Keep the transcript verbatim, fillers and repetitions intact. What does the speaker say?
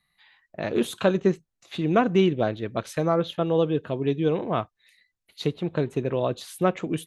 E, üst kalite filmler değil bence. Bak senaryosu falan olabilir kabul ediyorum ama çekim kaliteleri o açısından çok üst